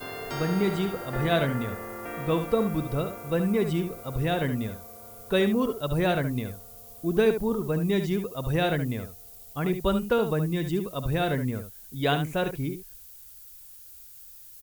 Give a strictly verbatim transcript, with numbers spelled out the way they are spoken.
वन्यजीव अभयारण्य, गौतम बुद्ध वन्यजीव अभयारण्य, कैमूर अभयारण्य, उदयपूर वन्यजीव अभयारण्य आणि पंत वन्यजीव अभयारण्य यांसारखी